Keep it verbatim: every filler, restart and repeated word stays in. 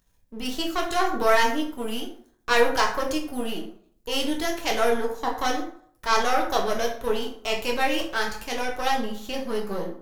বিশেষতঃ বৰাহী কুৰি আৰু কাকতি কুৰি এই দুটা খেলৰ লোকসকল কালৰ কবলত পৰি একেবাৰে আঠ খেলৰ পৰা নিঃশেষ হৈ গ'ল।